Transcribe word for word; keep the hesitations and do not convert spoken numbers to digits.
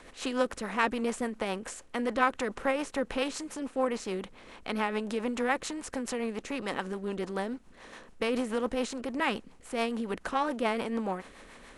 She looked her happiness and thanks, and the doctor praised her patience and fortitude, and having given directions concerning the treatment of the wounded limb, bade his little patient good night, saying he would call again in the morning.